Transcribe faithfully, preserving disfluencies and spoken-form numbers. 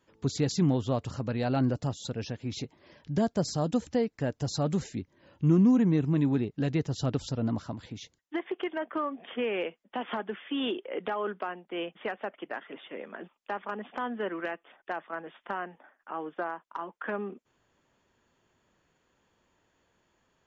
په سیاسي موضوعاتو خبريالان له تاسو سره شخې شي. دا تصادف دی که تصادف وي نو نور میرمنې ولې له دې تصادف سره نه مخامخ شي؟ زه فکر نه کوم چې تصادفي ډول باندې سیاست کې داخل شوی یم. د افغانستان ضرورت، د افغانستان اوضاع او کوم